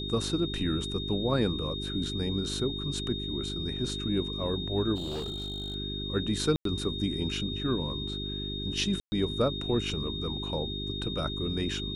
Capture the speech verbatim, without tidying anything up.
Thus it appears that the Wyandots, whose name is so conspicuous in the history of our border wars, are descendants of the ancient Hurons, and chiefly of that portion of them called the Tobacco Nation.